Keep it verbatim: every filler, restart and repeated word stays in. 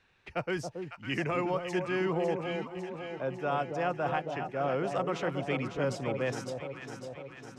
goes, you know what to do, Hawkie. And uh, down the hatchet goes. I'm not sure if he beat his personal best.